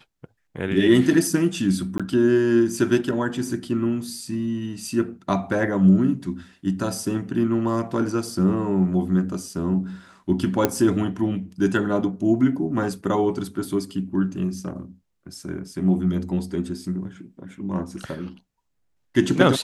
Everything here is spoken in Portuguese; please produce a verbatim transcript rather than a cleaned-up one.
E aí é Ele, interessante isso, porque você vê que é um artista que não se, se apega muito e está sempre numa atualização, movimentação, o que pode ser ruim para um determinado público, mas para outras pessoas que curtem essa, essa, esse movimento constante assim, eu acho, acho massa, sabe? Porque, tipo, não, tem